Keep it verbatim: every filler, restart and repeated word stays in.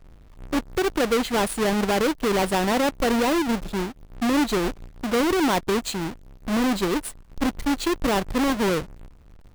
उत्तर प्रदेशवासियांद्वारे केला जाणारा पर्यायी विधी म्हणजे गौर मातेची म्हणजेच पृथ्वीची प्रार्थना होय.